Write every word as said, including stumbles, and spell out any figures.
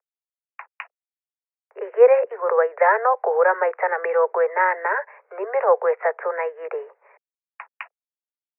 igĩrĩ igũrũ wa ithano kũhũra maita na mĩrongo ĩnana nĩ mĩrongo ĩtatũ na igĩrĩ.